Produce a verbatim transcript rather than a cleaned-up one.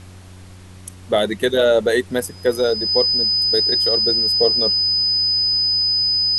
بعد كده بقيت ماسك كذا ديبارتمنت، بقيت اتش ار بزنس بارتنر.